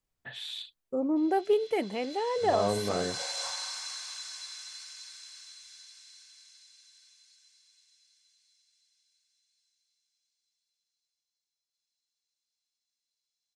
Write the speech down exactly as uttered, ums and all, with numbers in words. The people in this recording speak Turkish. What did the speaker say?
Sonunda bildin. Helal olsun. Vallahi.